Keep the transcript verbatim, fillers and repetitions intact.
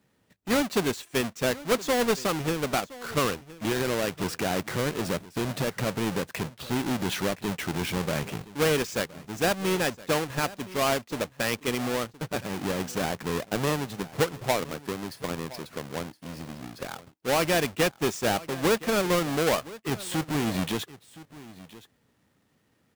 You're into this fintech. What's all this I'm hearing about Current? You're going to like this guy. Current is a fintech company that's completely disrupting traditional banking. Wait a second. Does that mean I don't have to drive to the bank anymore? Yeah, exactly. I manage an important part of my family's finances from one easy-to-use app. Well, I got to get this app, but where can I learn more? It's super easy. Just